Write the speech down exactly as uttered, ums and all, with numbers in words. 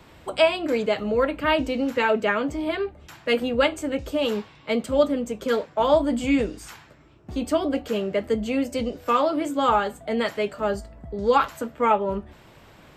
Angry that Mordecai didn't bow down to him, that he went to the king and told him to kill all the Jews. He told the king that the Jews didn't follow his laws and that they caused lots of problems